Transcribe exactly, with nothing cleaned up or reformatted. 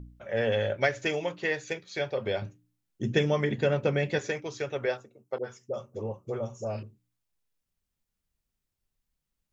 É, mas tem uma que é cem por cento aberta. E tem uma americana também que é cem por cento aberta, que parece que foi lançada.